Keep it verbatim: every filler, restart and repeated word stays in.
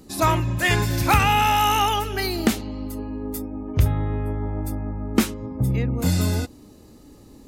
Something told me it was over.